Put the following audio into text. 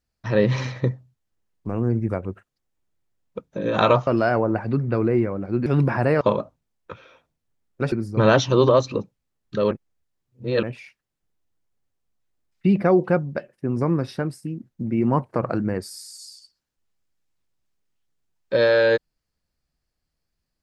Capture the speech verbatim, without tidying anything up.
بحرية. معلومة جديدة على فكرة. أعرف. ولا ولا حدود دولية ولا حدود حدود بحرية؟ طبعا. لا شيء بالظبط. ملهاش حدود أصلا. دولة. هي. ماشي. في كوكب في نظامنا الشمسي بيمطر ألماس. آه